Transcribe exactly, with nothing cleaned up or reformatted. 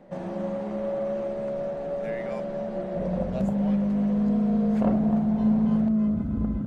There you go. That's the one.